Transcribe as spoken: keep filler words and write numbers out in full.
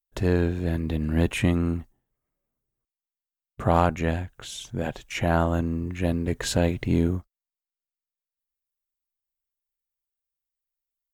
and enriching, projects that challenge and excite you,